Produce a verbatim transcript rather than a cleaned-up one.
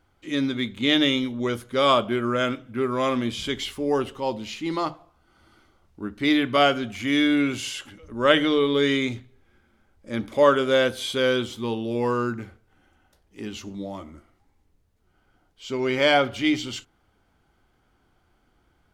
in the beginning with God. Deuteron- Deuteronomy six four is called the Shema, repeated by the Jews regularly, and part of that says the Lord is one. So we have Jesus